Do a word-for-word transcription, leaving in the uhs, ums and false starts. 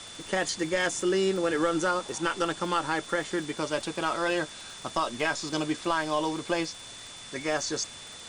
to catch the gasoline when it runs out. It's not going to come out high pressured because I took it out earlier. I thought gas was going to be flying all over the place. The gas just